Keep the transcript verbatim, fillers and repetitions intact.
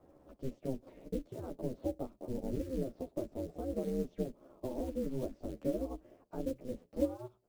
Question. Et qui raconte son parcours en mille neuf cent soixante-cinq dans l'émission Rendez-vous à cinq heures avec l'espoir